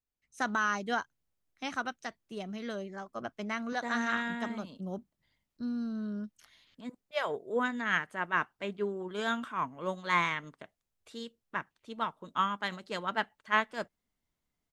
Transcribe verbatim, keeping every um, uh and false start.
สบายด้วยให้เขาแบบจัดเตรียมให้เลยเราก็แบบไปนั่งเลือกได้อาหารกำหนดงบอืมงั้นเดี๋ยวอ้วนอ่ะจะแบบไปดูเรื่องของโรงแรมกับที่แบบที่บอกคุณอ้อไปเมื่อกี้ว่าแบบถ้าเกิด